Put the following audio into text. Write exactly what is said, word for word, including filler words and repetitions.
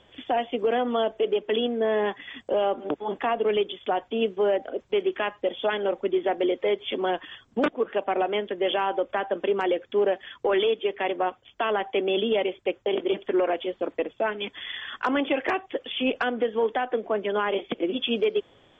să asigurăm pe deplin un cadru legislativ dedicat persoanelor cu dizabilități și mă bucur că Parlamentul deja a adoptat în prima lectură o lege care va sta la temelia respectării drepturilor acestor persoane. Am încercat și am dezvoltat în continuare servicii dedicate